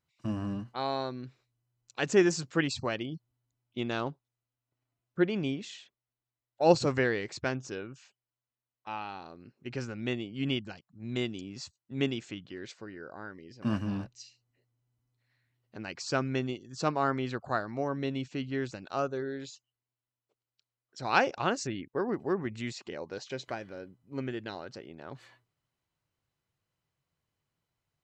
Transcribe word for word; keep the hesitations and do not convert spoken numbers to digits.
Mm-hmm. Um, I'd say this is pretty sweaty, you know, pretty niche, also very expensive. Um, because the mini, you need like minis, mini figures for your armies and whatnot. Mm-hmm. And like some mini, some armies require more mini figures than others. So I honestly, where would where would you scale this just by the limited knowledge that you know?